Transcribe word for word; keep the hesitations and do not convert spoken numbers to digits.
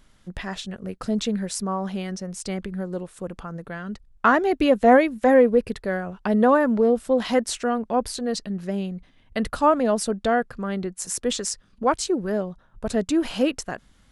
passionately, clenching her small hands and stamping her little foot upon the ground. "I may be a very, very wicked girl. I know I am willful, headstrong, obstinate, and vain, and call me also dark-minded, suspicious, what you will, but I do hate that